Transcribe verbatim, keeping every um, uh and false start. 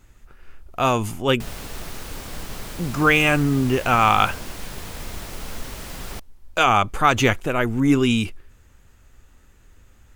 of like grand uh, uh, project that I really